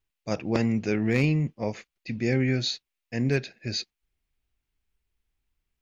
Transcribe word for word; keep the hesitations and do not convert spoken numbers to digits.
But when the reign of Tiberius ended, his